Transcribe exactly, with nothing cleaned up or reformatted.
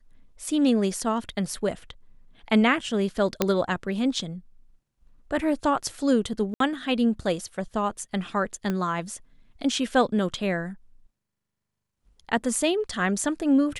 seemingly soft and swift, and naturally felt a little apprehension. But her thoughts flew to the one hiding place for thoughts and hearts and lives, and she felt no terror. At the same time, something moved